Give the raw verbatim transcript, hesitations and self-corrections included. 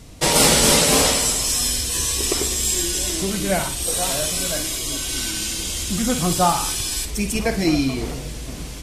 是不是？你这个长沙，最近的可以。